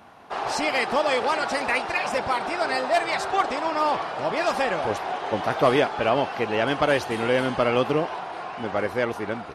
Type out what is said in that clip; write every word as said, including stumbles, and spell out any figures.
Sigue todo igual, ochenta y tres de partido en el Derbi. Sporting uno, Oviedo cero. Pues contacto había, pero vamos, que le llamen para este y no le llamen para el otro, me parece alucinante.